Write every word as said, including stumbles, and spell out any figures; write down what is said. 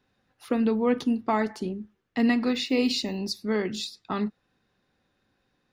from the Working Party, and negotiations verged on